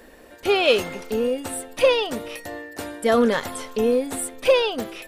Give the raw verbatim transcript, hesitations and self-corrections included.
Pig is pink. Donut is pink.